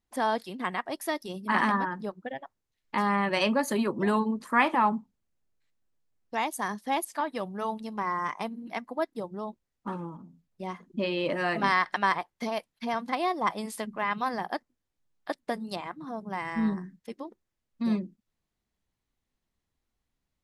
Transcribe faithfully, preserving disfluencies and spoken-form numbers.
Sơ chuyển thành app X á chị, nhưng À mà em ít à, dùng cái đó lắm. à vậy em có sử dụng luôn Thread không? Threads à? Threads có dùng luôn nhưng mà em em cũng ít dùng luôn. Ờ, Dạ. thì ờ, Mà mà theo theo ông thấy á, là Instagram á là ít ít tin nhảm hơn ừ, là Facebook. ừ. Dạ.